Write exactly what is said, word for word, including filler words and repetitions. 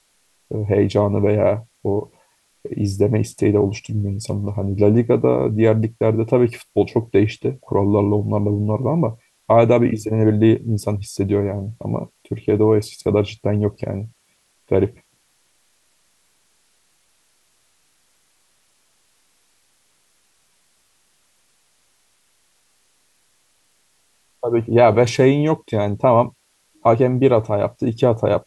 e, heyecanı veya o izleme isteği de oluşturmuyor insanda. Hani La Liga'da, diğer liglerde tabii ki futbol çok değişti. Kurallarla, onlarla, bunlarla ama hala bir izlenebilirliği insan hissediyor yani. Ama Türkiye'de o eskisi kadar cidden yok yani. Garip. Tabii ki. Ya ve şeyin yoktu yani, tamam. Hakem bir hata yaptı, iki hata yaptı.